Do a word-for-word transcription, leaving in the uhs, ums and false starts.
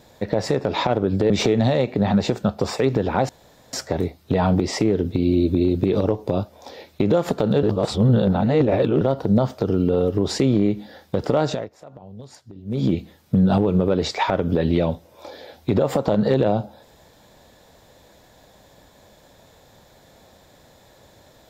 انعكاسات الحرب الدائمة مشان هيك نحن شفنا التصعيد العسكري اللي عم بيصير بأوروبا، إضافة إلى أظن أن عائلات النفط الروسية تراجعت سبعة فاصلة خمسة بالمئة من أول ما بلشت الحرب لليوم، إضافة إلى